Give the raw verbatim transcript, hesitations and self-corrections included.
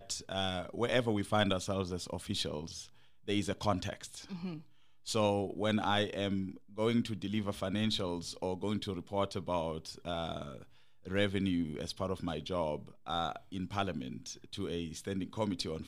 uh, wherever we find ourselves as officials, there is a context. Mm-hmm. So when I am going to deliver financials or going to report about uh, revenue as part of my job uh, in Parliament to a standing committee on